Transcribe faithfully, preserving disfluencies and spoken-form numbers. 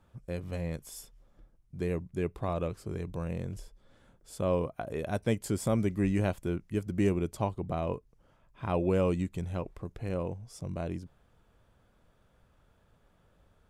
advance their their products or their brands. So I, I think to some degree you have to you have to be able to talk about how well you can help propel somebody's.